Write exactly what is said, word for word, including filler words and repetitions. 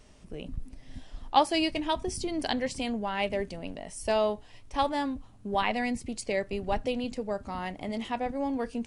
Also, you can help the students understand why they're doing this. So tell them why they're in speech therapy, what they need to work on, and then have everyone working